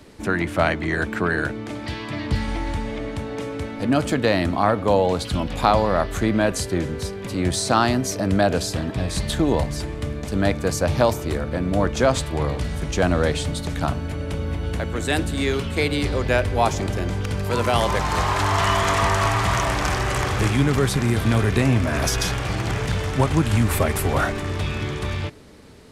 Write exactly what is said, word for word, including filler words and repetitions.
thirty-five year career. At Notre Dame, our goal is to empower our pre-med students to use science and medicine as tools to make this a healthier and more just world for generations to come. I present to you Katie Odette Washington for the valedictorian. The University of Notre Dame asks, what would you fight for?